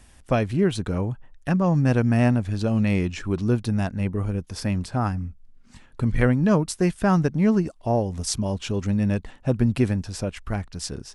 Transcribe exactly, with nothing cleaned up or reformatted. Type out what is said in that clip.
Five years ago, Emo met a man of his own age who had lived in that neighborhood at the same time. Comparing notes, they found that nearly all the small children in it had been given to such practices,